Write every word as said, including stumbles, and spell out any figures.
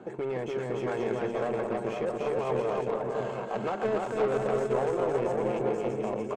их меняющих сознание за неравных существ. Однако это основано на изменении состава.